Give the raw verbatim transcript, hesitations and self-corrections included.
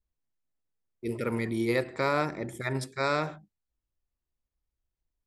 Intermediate kah? Advance kah?